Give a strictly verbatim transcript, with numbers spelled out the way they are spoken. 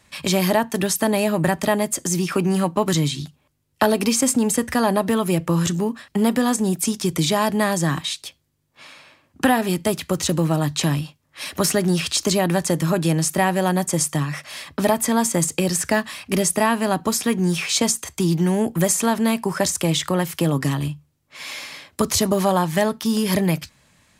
že hrad dostane jeho bratranec z východního pobřeží. Ale když se s ním setkala na Billově pohřbu, nebyla z ní cítit žádná zášť. Právě teď potřebovala čaj. Posledních dvacet čtyři hodin strávila na cestách. Vracela se z Irska, kde strávila posledních šest týdnů ve slavné kuchařské škole v Kilogali. Potřebovala velký hrnek.